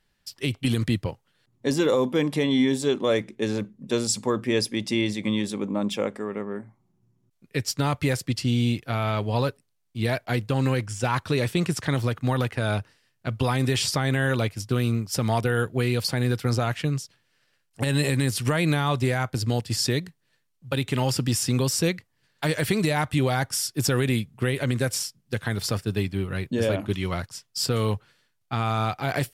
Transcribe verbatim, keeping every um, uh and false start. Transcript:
eight billion people. Is it open? Can you use it? Like, is it, does it support P S B Ts? You can use it with Nunchuck or whatever. It's not P S B T uh, wallet yet. I don't know exactly. I think it's kind of like more like a, a blindish signer, like it's doing some other way of signing the transactions. And, and it's right now, the app is multi-sig, but it can also be single sig. I, I think the app U X, it's already great. I mean, that's the kind of stuff that they do, right? Yeah. It's like good U X. So uh, I,